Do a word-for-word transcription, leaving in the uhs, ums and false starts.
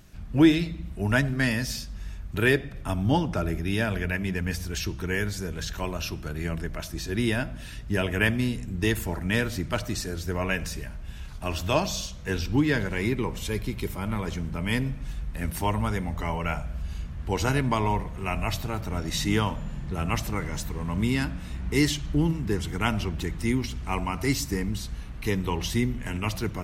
Avui, un any més, rep amb molta alegria el Gremi de Mestres Sucrers de l'Escola Superior de Pastisseria i el Gremi de Forners i Pastissers de València. Als dos els vull agrair l'obsequi que fan a l'Ajuntament en forma de mocaorà. Posar en valor la nostra tradició, la nostra gastronomia, és un dels grans objectius al mateix temps que endolcim el nostre país.